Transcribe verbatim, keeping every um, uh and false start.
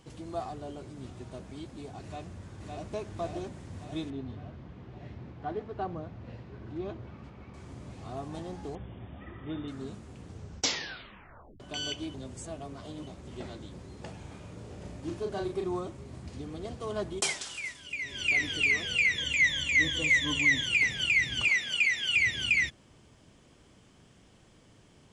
Gimbal ala-ala ini, tetapi dia akan attack pada grill ini. Kali pertama dia uh, menyentuh grill ini, akan bagi dengan besar ramai ini tiga kali. Jika kali kedua dia menyentuh lagi, kali kedua dia terus berbunyi.